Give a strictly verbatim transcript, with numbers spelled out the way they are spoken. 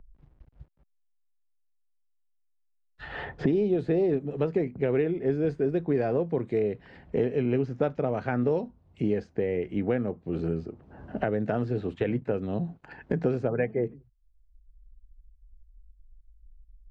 Sí, yo sé, más que Gabriel es de, es de cuidado porque él, él le gusta estar trabajando y este, y bueno, pues es- aventándose sus chelitas, ¿no? Entonces habría que,